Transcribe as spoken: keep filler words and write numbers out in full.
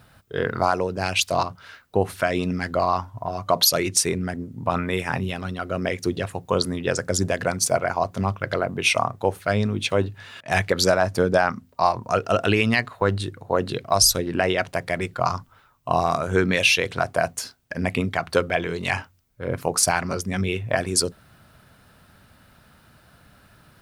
válódást, a koffein, meg a, a kapszaicin, meg van néhány ilyen anyag, amelyik tudja fokozni, ugye ezek az idegrendszerre hatnak, legalábbis a koffein, úgyhogy elképzelhető, de a, a, a lényeg, hogy, hogy az, hogy lejjebb tekerik a, a hőmérsékletet, ennek inkább több előnye fog származni, ami elhízott.